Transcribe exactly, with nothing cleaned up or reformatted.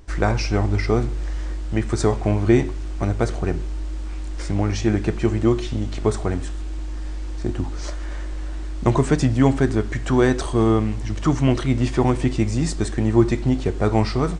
Flash, ce genre de choses. Mais il faut savoir qu'en vrai, on n'a pas ce problème. C'est mon logiciel de capture vidéo qui, qui pose problème. C'est tout. Donc en fait, cette vidéo en fait, va plutôt être... Euh, je vais plutôt vous montrer les différents effets qui existent, parce que niveau technique, il n'y a pas grand chose.